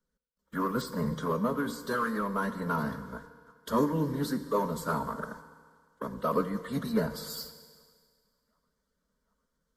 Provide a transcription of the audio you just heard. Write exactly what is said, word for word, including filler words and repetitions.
You're listening to another Stereo ninety-nine Total Music Bonus Hour from W P B S.